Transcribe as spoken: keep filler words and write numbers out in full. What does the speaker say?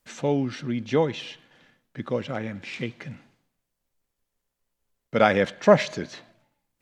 Foes rejoice because I am shaken. But I have trusted